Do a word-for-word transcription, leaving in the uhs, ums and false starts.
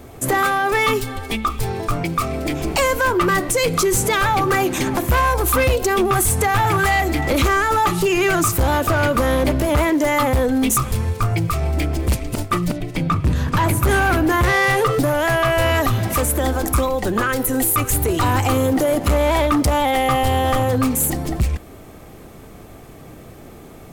Story. Even my teachers told me I thought freedom was stolen, and how our heroes fought for independence. I still remember first of October nineteen sixty, our independence.